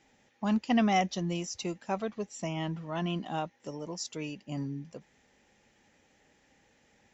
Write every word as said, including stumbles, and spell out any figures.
One can imagine these two covered with sand running up the little street in the